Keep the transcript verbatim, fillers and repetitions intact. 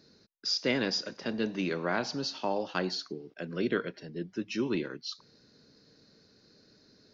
Stannis attended the Erasmus Hall High School and later attended the Juilliard School.